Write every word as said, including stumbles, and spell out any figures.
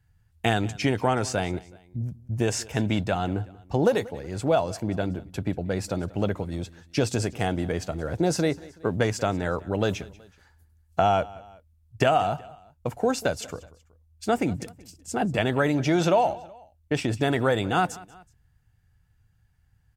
And Gina Carano is saying this can be done politically as well. This can be done to, to people based on their political views, just as it can be based on their ethnicity or based on their religion. Uh, duh. Of course that's true. It's nothing. It's not denigrating Jews at all. She's denigrating Nazis.